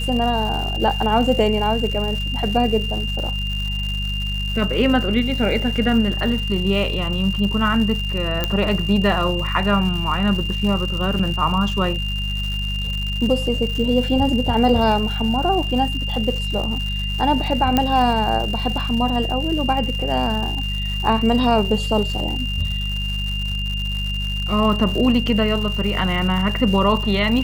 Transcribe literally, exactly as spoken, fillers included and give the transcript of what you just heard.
بس ان انا لا انا عاوزه تاني، انا عاوزه كمان، بحبها جدا بصراحه. طب ايه، ما تقولي لي طريقتها كده من الالف للياء، يعني يمكن يكون عندك آه، طريقة جديدة او حاجة معينة بتضيفيها بتغير من طعمها شوية. بصي يا ستي، هي في ناس بتعملها محمره وفي ناس بتحب تسلقها. انا بحب اعملها، بحب احمرها الاول وبعد كده اعملها بالصلصه يعني. اه طب قولي كده يلا الطريقة، انا انا هكتب وراكي يعني